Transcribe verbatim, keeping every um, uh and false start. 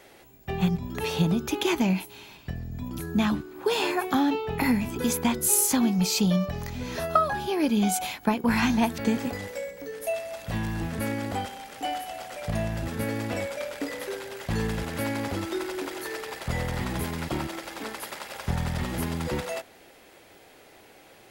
and pin it together. Now, where on earth is that sewing machine? Oh, here it is, right where I left it.